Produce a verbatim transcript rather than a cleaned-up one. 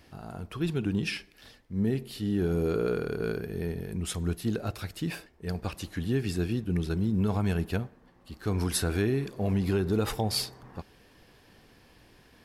un tourisme de niche, mais qui euh, est, nous semble-t-il, attractif, et en particulier vis-à-vis de nos amis nord-américains, qui, comme vous le savez, ont migré de la France